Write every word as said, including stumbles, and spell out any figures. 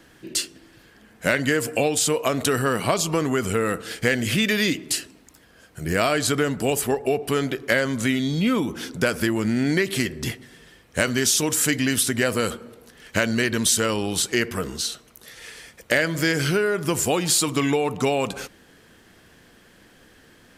and gave also unto her husband with her, and he did eat. And the eyes of them both were opened, and they knew that they were naked. And they sewed fig leaves together, and made themselves aprons. And they heard the voice of the Lord God